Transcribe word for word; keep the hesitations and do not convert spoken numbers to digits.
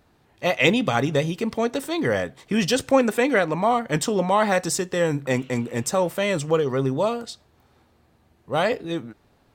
at anybody that he can point the finger at. He was just pointing the finger at Lamar until Lamar had to sit there and, and, and, and tell fans what it really was. Right? It,